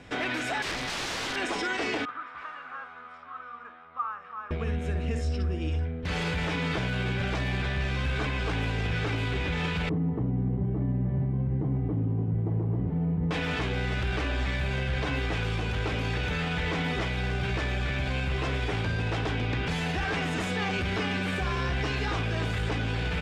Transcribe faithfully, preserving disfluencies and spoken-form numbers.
Winds in history.